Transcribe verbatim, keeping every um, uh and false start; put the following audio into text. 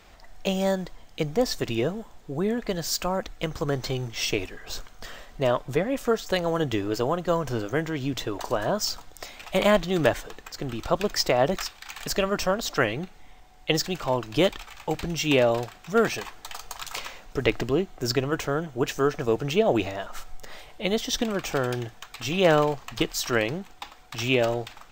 And in this video, we're going to start implementing shaders. Now, very first thing I want to do is I want to go into the renderutil class and add a new method. It's going to be public static, it's going to return a string, and it's going to be called getOpenGL version. Predictably, this is going to return which version of OpenGL we have. And it's just going to return G L getString, G L